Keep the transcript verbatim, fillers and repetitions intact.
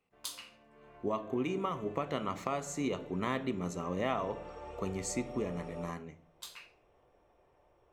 Wakulima hupata nafasi ya kunadi mazao yao kwenye siku ya nane nane.